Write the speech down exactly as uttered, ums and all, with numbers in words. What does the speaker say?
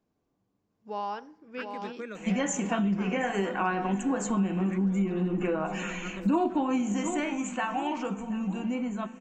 Les dégâts, c'est faire du dégât euh, avant tout à soi-même, hein, je vous le dis. Donc, euh, donc on, ils essayent, ils s'arrangent pour nous donner les informations.